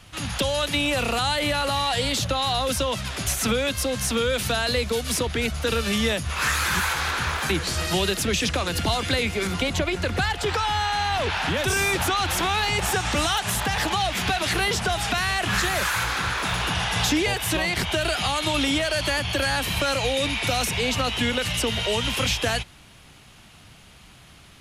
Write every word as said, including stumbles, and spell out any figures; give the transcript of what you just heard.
Toni Rajala ist da also zwei zu zwei fällig, umso bitterer hier. Wo dazwischen ist gegangen. Das Powerplay geht schon weiter. Bertschi, Goal! Yes. drei zu zwei, jetzt platzt der Knopf beim Christoph Bertschi. Schiedsrichter annullieren den Treffer und das ist natürlich zum Unverständnis.